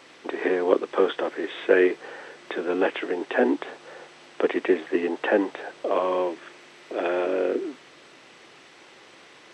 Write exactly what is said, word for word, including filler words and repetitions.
to hear what the post office say to the letter of intent, but it is the intent of uh,